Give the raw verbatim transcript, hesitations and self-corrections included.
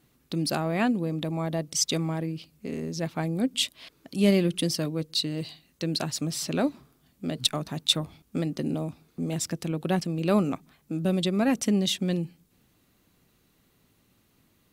ድምጻውያን ወይም ደግሞ አዳዲስ ጀማሪ ዘፋኞች የሌሎችን ሰዎች ድምጽ አስመስለው መጫወታቸው ምንድነው የሚያስከትለው ጉዳት የሚለው ነው በመጀመሪያ ትንሽ ምን